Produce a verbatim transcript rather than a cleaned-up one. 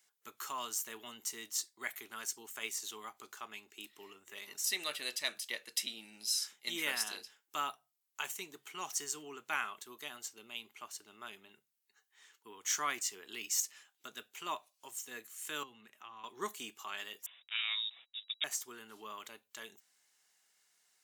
because they wanted recognisable faces or up-and-coming people and things. It seemed like an attempt to get the teens interested. Yeah, but I think the plot is all about, we'll get onto the main plot in a moment, we will try to at least, but the plot of the film are rookie pilots. Best will in the world, I don't